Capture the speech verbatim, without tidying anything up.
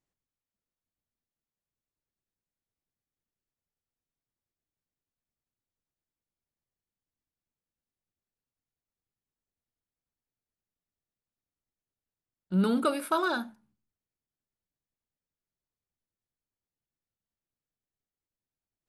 Nunca ouvi falar.